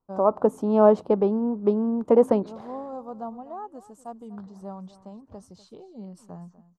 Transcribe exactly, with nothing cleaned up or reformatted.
tópico, assim, eu acho que é bem, bem interessante. Eu vou, eu vou dar uma olhada. Você sabe me dizer onde tem pra assistir essa?